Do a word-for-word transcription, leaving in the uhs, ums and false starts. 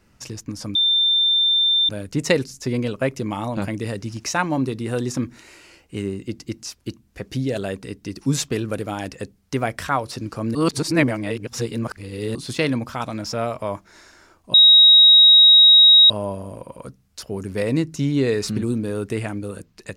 som de talte til gengæld rigtig meget omkring ja. det her. De gik sammen om det, de havde ligesom et, et, et papir eller et, et, et udspil, hvor det var, at, at det var et krav til den kommende Socialdemokraterne så, og, og, og Trode Vanne, de uh, spillede mm. ud med det her med, at, at